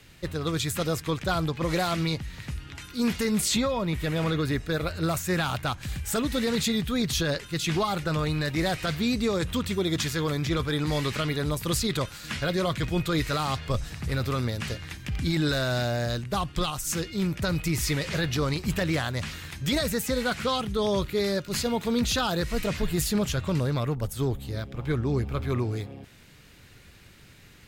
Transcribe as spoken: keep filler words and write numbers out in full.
dove ci state ascoltando, programmi, intenzioni, chiamiamole così, per la serata. Saluto gli amici di Twitch che ci guardano in diretta video e tutti quelli che ci seguono in giro per il mondo tramite il nostro sito radio rock punto it, la app e naturalmente il, il D A B Plus in tantissime regioni italiane. Direi, se siete d'accordo, che possiamo cominciare. Poi tra pochissimo c'è con noi Mauro Bazzucchi, eh? proprio lui, proprio lui.